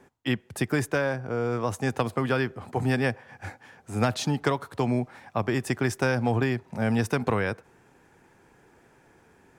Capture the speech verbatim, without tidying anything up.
i cyklisté, vlastně tam jsme udělali poměrně značný krok k tomu, aby i cyklisté mohli městem projet.